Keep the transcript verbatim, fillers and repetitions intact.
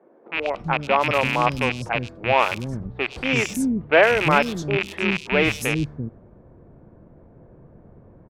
more abdominal muscles at once. So he's very much into bracing.